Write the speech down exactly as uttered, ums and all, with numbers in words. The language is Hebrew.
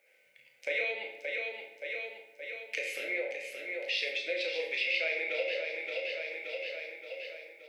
היום, היום, היום, היום, עשרים יום, עשרים יום, שהם שני שבועות ושישה ימים לעומר.